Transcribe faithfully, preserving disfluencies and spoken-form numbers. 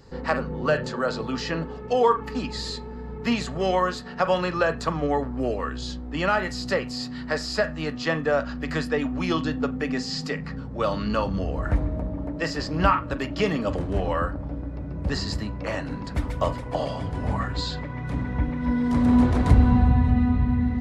haven't led to resolution or peace. These wars have only led to more wars. The United States has set the agenda because they wielded the biggest stick. Well, no more. This is not the beginning of a war. This is the end of all wars.